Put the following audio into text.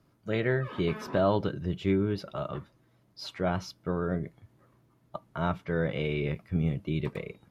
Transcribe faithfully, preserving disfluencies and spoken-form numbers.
Later he expelled the Jews of Strasbourg after a community debate.